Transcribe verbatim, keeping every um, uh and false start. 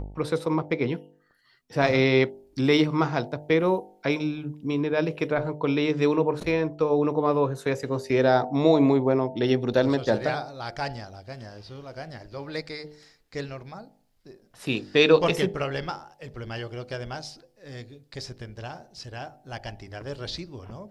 procesos más pequeños, o sea, eh, leyes más altas, pero hay minerales que trabajan con leyes de uno por ciento, uno coma dos, eso ya se considera muy, muy bueno, leyes brutalmente eso altas. La caña, la caña, eso es la caña, el doble que, que el normal. Sí, pero... Porque ese... el, problema, el problema yo creo que además eh, que se tendrá será la cantidad de residuo, ¿no?